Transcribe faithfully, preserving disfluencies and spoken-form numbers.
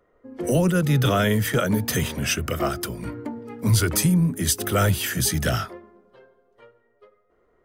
oder die drei für eine technische Beratung. Unser Team ist gleich für Sie da.